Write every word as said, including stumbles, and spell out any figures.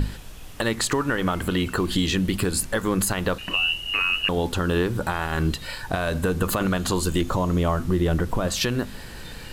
an extraordinary amount of elite cohesion because everyone signed up no alternative, and uh, the, the fundamentals of the economy aren't really under question.